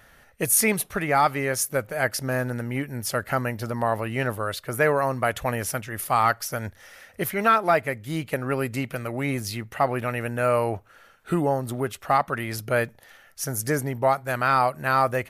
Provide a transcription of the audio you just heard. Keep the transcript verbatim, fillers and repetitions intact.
it seems pretty obvious that the X-Men and the mutants are coming to the Marvel Universe because they were owned by twentieth Century Fox. And if you're not like a geek and really deep in the weeds, you probably don't even know who owns which properties. But since Disney bought them out, now they